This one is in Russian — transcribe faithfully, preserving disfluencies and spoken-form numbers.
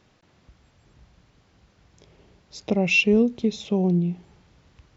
страшилки сони